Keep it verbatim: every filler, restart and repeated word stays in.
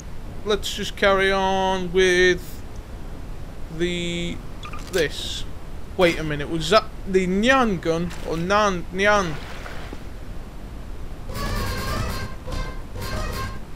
let's just carry on with the this. Wait a minute, was that the Nyan gun or Nan Nyan?